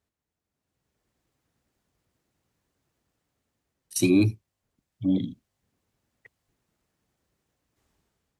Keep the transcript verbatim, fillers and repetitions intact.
Sim. E